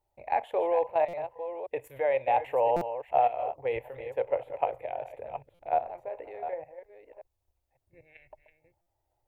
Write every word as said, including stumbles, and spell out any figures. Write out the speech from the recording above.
actual role playing. It's a very natural uh, way for me to approach the podcast. And, uh, I'm glad that you agree.